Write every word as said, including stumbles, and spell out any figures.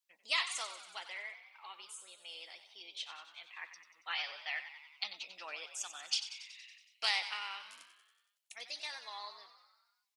Yeah, so weather obviously made a huge um, impact on why I live there and enjoyed it so much. But um, I think out of all the